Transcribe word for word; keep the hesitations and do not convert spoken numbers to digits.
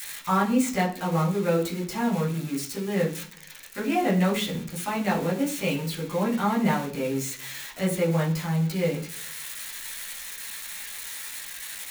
On he stepped along the road to the town where he used to live, for he had a notion to find out whether things were going on nowadays as they one time did.